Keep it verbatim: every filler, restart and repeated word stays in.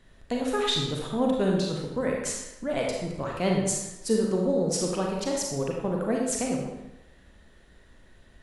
They are fashioned of hard-burnt little bricks, red with black ends, so that the walls look like a chessboard upon a great scale.